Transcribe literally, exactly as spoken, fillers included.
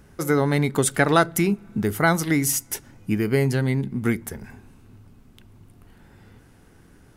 de Domenico Scarlatti, de Franz Liszt y de Benjamin Britten.